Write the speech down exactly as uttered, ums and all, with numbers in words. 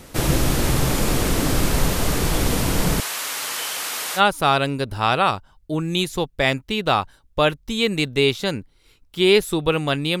सारंगधारा उन्नी सौ पैंत्ती दा परतियै निर्देशन के. सुब्रमण्यम